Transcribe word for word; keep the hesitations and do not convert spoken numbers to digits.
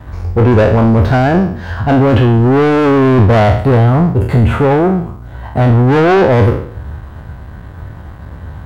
We'll do that one more time. I'm going to roll back down with control and roll all the